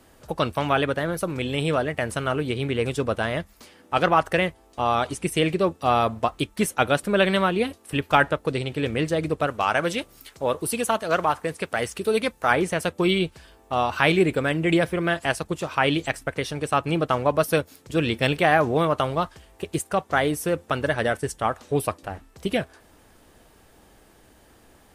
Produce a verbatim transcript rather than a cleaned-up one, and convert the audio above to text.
को कंफर्म वाले बताए हैं, सब मिलने ही वाले हैं, टेंशन ना लो, यही मिलेंगे जो बताए हैं। अगर बात करें आ, इसकी सेल की तो इक्कीस अगस्त में लगने वाली है, फ्लिपकार्ट पे आपको देखने के लिए मिल जाएगी दोपहर बारह बजे। और उसी के साथ अगर बात करें इसके प्राइस की तो देखिए प्राइस ऐसा कोई हाईली रिकमेंडेड या फिर मैं ऐसा कुछ हाईली एक्सपेक्टेशन के साथ नहीं बताऊंगा, बस जो निकल के आया वो मैं बताऊंगा कि इसका प्राइस पंद्रह हजार से स्टार्ट हो सकता है, ठीक है।